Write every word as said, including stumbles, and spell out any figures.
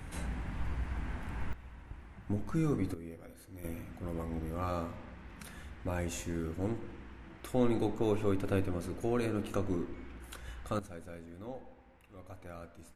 木曜日といえばですね、この番組は毎週本当にご好評いただいてます恒例の企画、関西在住の若手アーティス